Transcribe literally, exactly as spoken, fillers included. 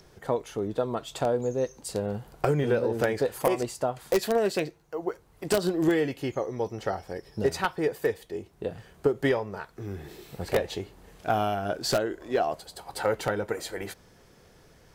Cultural, you've done much towing with it? Uh, Only little things. A bit farmy it's, stuff? It's one of those things, it doesn't really keep up with modern traffic. No. It's happy at fifty, yeah. but beyond that, mm, okay. sketchy. Uh, so yeah, I'll just I'll tow a trailer, but it's really